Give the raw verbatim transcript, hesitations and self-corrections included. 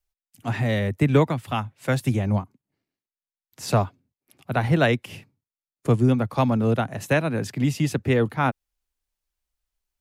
Og det lukker fra første januar. Så, og der er heller ikke på at vide, om der kommer noget, der erstatter det. Jeg skal lige sige, så Per Juel Carlsen